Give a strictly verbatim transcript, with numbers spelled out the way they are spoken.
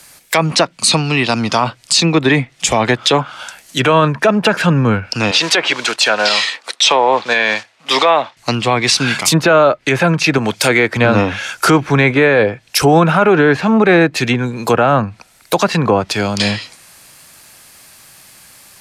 깜짝 선물이랍니다. 친구들이 좋아하겠죠? 이런 깜짝 선물 네. 진짜 기분 좋지 않아요? 그쵸. 네. 누가 안 좋아하겠습니까? 진짜 예상치도 못하게 그냥 네. 그 분에게 좋은 하루를 선물해 드리는 거랑 똑같은 것 같아요. 네.